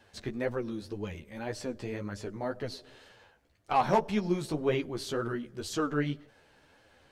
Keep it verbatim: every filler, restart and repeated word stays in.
could never lose the weight. And I said to him, I said, Marcus, I'll help you lose the weight with surgery. The surgery